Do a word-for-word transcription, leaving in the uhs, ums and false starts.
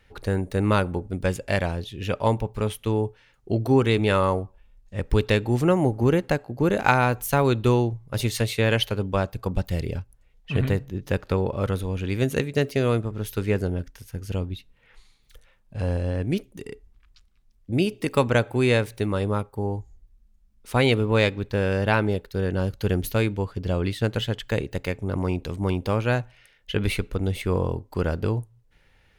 ten, ten MacBook bez Era, że on po prostu u góry miał płytę główną, u góry, tak u góry, a cały dół, a w sensie reszta to była tylko bateria. Że mhm. te, tak to rozłożyli, więc ewidentnie oni po prostu wiedzą, jak to tak zrobić. E, mi, mi tylko brakuje w tym iMacu, fajnie by było jakby te ramię, które, na którym stoi, było hydrauliczne troszeczkę i tak jak na monitor, w monitorze, żeby się podnosiło góra-dół.